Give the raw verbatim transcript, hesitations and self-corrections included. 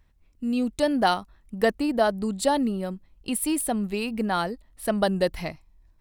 Newton ਦਾ ਗਤੀ ਦਾ ਦੂਜਾ ਨਿਯਮ ਇਸੀ ਸੰਵੇਗ ਨਾਲ ਸਬੰਧਤ ਹੈ।